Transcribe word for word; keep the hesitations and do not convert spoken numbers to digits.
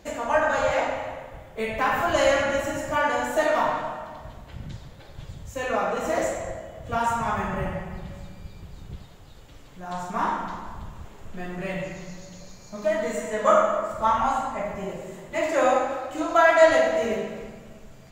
covered by a, a tough layer. This is called a cell wall. Cell wall. This is plasma membrane. Plasma membrane. Okay, this is about squamous epithelium. Next, cuboidal epithelium.